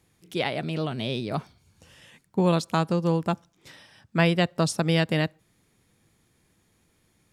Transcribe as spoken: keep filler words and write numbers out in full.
ja milloin ei ole. Kuulostaa tutulta. Mä itse tuossa mietin, että